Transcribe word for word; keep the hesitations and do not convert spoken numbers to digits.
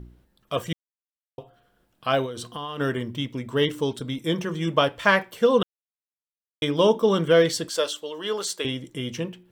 A few years ago, I was honored and deeply grateful to be interviewed by Pat Kilner, a local and very successful real estate agent